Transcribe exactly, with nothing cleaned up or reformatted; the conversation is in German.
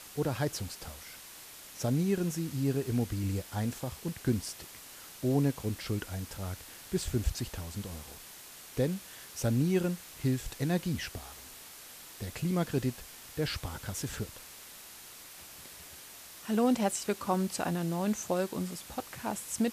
oder Heizungstausch. Sanieren Sie Ihre Immobilie einfach und günstig, ohne Grundschuldeintrag bis fünfzigtausend Euro. Denn Sanieren hilft Energiesparen. Der Klimakredit der Sparkasse Fürth. Hallo und herzlich willkommen zu einer neuen Folge unseres Podcasts mit